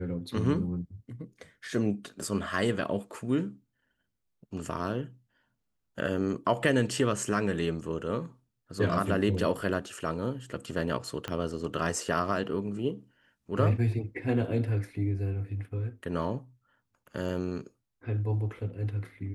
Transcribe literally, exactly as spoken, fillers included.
Urlaub zu Mhm. machen. Mhm. Stimmt, so ein Hai wäre auch cool. Ein Wal. Ähm, auch gerne ein Tier, was lange leben würde. So ein Ja, auf Adler jeden lebt ja Fall. auch relativ lange. Ich glaube, die werden ja auch so teilweise so dreißig Jahre alt irgendwie, Ja, ich oder? möchte keine Eintagsfliege sein, auf jeden Fall. Genau. Ähm, Kein Bomboplat Eintagsfliege.